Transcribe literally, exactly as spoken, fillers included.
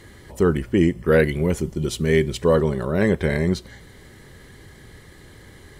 thirty feet, dragging with it the dismayed and struggling orangutans.